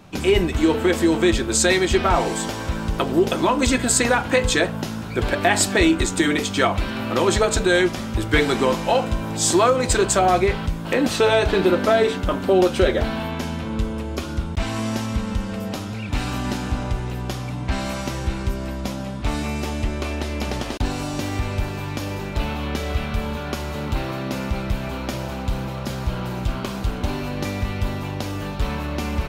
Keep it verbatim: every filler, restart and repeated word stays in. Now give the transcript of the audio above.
in your peripheral vision, the same as your barrels. And as long as you can see that picture, the S P is doing its job. And all you've got to do is bring the gun up slowly to the target, insert into the base and pull the trigger.